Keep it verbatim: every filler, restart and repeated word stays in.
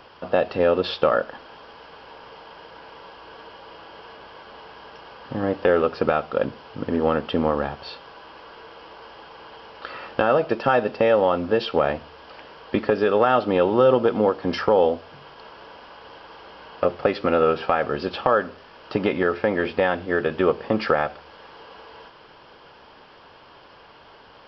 that tail to start. And right there looks about good. Maybe one or two more wraps. Now I like to tie the tail on this way because it allows me a little bit more control of placement of those fibers. It's hard to get your fingers down here to do a pinch wrap